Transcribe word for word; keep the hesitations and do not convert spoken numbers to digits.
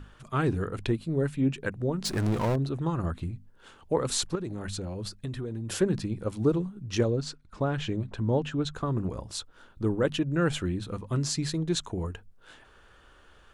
either of taking refuge at once in the arms of monarchy, or of splitting ourselves into an infinity of little, jealous, clashing, tumultuous commonwealths, the wretched nurseries of unceasing discord,